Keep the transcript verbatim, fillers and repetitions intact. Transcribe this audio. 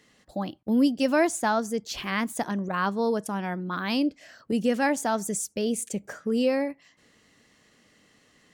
point. When we give ourselves the chance to unravel what's on our mind, we give ourselves the space to clear